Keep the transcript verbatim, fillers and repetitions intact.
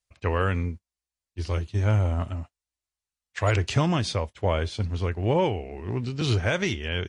to her, and he's like, yeah, I tried to kill myself twice, and was like, whoa, this is heavy.